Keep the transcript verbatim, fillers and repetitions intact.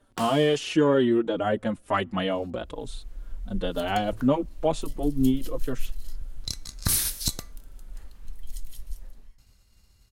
I assure you that I can fight my own battles, and that I have no possible need of your